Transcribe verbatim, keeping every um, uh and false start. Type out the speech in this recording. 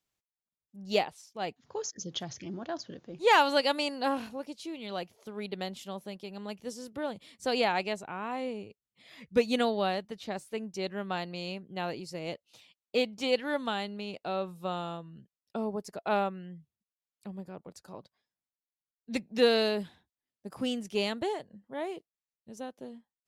Yes, like Of course it's a chess game, what else would it be? Yeah, I was like, I mean, ugh, look at you and you're, like, three-dimensional thinking. I'm like, "This is brilliant." So, yeah, I guess I but you know what? The chess thing did remind me, now that you say it, it did remind me of, um oh, what's it ca um, oh my god, what's it called? The the The Queen's Gambit, right? Is that the